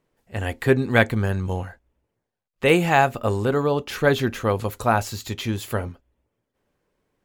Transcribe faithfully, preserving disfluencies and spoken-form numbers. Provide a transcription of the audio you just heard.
and I couldn't recommend more. They have a literal treasure trove of classes to choose from.